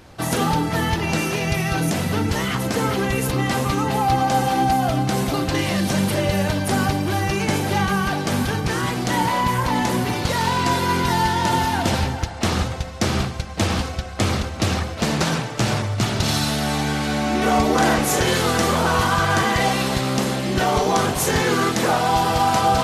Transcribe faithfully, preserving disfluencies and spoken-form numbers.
Nowhere to hide, no one to call.